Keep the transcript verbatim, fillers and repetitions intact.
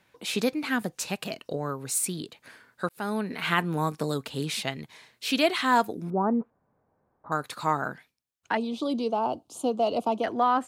She didn't have a ticket or receipt. Her phone hadn't logged the location. She did have one parked car. I usually do that so that if I get lost